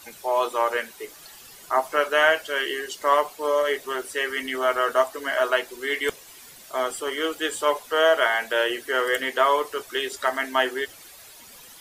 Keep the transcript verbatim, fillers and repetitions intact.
pause or anything. After that uh, you stop, uh, it will save in your uh, document uh, like video. Uh, so use this software, and uh, if you have any doubt, please comment my video.